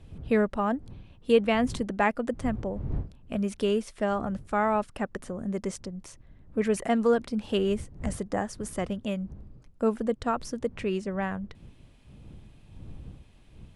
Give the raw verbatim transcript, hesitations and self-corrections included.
Hereupon, he advanced to the back of the temple, and his gaze fell on the far-off capital in the distance, which was enveloped in haze as the dusk was setting in over the tops of the trees around.